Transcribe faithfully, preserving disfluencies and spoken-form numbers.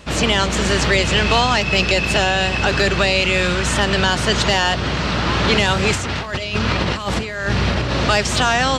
sixteen ounces is reasonable. I think it's a, a good way to send the message that, you know, he's supporting healthier lifestyle.